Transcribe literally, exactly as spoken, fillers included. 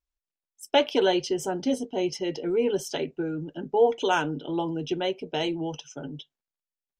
Speculators anticipated a real estate boom and bought land along the Jamaica Bay waterfront.